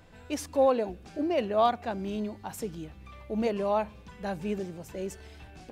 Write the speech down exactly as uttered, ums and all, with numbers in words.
Escolham o melhor caminho a seguir, o melhor da vida de vocês.